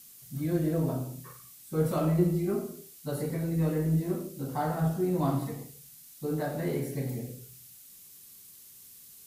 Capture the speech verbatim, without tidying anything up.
zero zero one. So it's already zero. The second is already zero. The third has to be in one set. So we apply x cat here.